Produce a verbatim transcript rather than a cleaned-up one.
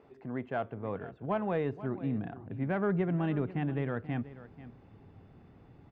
can reach out to voters. One way is through email. If you've ever given money to a candidate or a campaign,